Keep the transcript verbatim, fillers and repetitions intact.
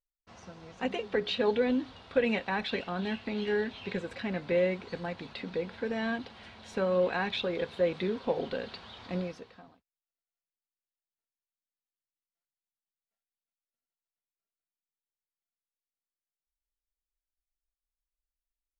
I think for children, putting it actually on their finger, because it's kind of big, it might be too big for that. So actually, if they do hold it and use it kind of like